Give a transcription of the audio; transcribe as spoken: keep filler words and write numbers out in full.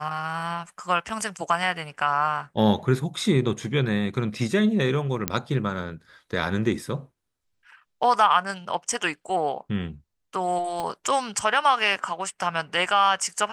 아, 그걸 평생 보관해야 되니까. 어, 그래서 혹시 너 주변에 그런 디자인이나 이런 거를 맡길 만한 데 아는 데 있어? 어, 나 아는 업체도 있고, 음, 또 좀 저렴하게 가고 싶다 하면 내가 직접